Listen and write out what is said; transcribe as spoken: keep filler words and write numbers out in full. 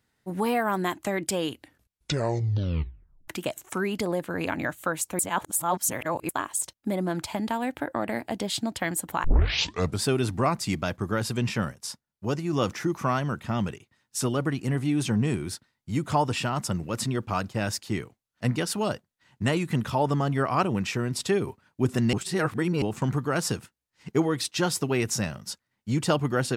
Where on that third date? Download. To get free delivery on your first three self-serve or last. Minimum ten dollars per order. Additional terms apply. This episode is brought to you by Progressive Insurance. Whether you love true crime or comedy, celebrity interviews or news, you call the shots on what's in your podcast queue. And guess what? Now you can call them on your auto insurance too with the No Renewal from Progressive. It works just the way it sounds. You tell Progressive